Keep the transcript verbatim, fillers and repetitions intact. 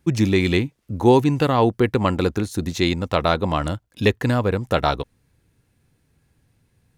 ജില്ലയിലെ ഗോവിന്ദറാവുപേട്ട് മണ്ഡലത്തിൽ സ്ഥിതി ചെയ്യുന്ന തടാകമാണ് ലക്നാവരം തടാകം.